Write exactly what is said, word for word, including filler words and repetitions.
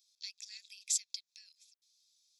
I gladly accepted both.